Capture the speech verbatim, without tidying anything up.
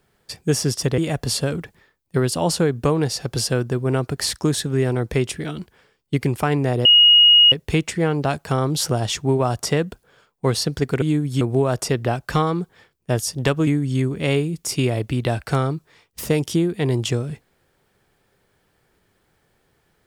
This is today's episode. There was also a bonus episode that went up exclusively on our Patreon. You can find that at patreon.com slash wuatib, or simply go to wuatib dot com. That's W U A T I B dot com. Thank you and enjoy.